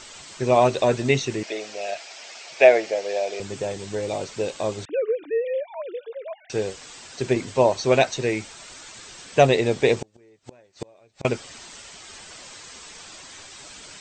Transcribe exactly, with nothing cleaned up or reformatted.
Because I'd, I'd initially been there very, very early in the game and realised that I was to to beat the boss. So I'd actually done it in a bit of a weird way. So I kind of